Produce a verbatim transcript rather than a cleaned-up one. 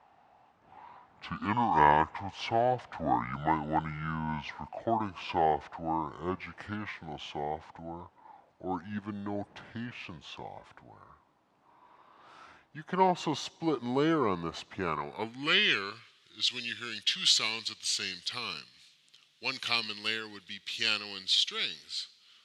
To interact with software, you might want to use recording software, educational software, or even notation software. You can also split and layer on this piano. A layer is when you're hearing two sounds at the same time. One common layer would be piano and strings.